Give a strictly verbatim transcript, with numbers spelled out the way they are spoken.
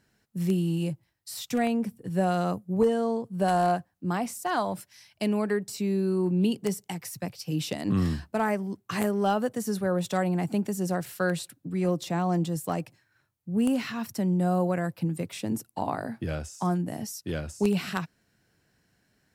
the strength, the will, the myself in order to meet this expectation. Mm. But I I love that this is where we're starting. And I think this is our first real challenge is like, we have to know what our convictions are yes. on this. Yes. We have